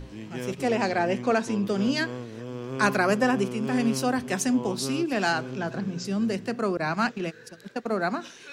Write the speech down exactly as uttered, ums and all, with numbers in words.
Así es que les agradezco la sintonía a través de las distintas emisoras que hacen posible la, la transmisión de este programa y la emisión de este programa